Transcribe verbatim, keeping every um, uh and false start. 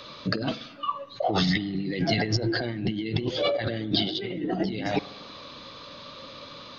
yaherukaga kuvirira gereza kandi yari arangije igihano